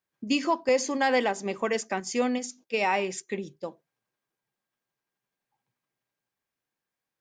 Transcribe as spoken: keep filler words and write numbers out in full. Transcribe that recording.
Dijo que es una de las mejores canciones que ha escrito.